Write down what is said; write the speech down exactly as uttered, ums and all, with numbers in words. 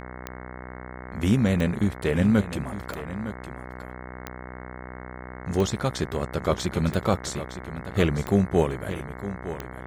Viimeinen yhteinen mökkimatka. Vuosi kaksituhattakaksikymmentäkaksi, helmikuun puoliväli.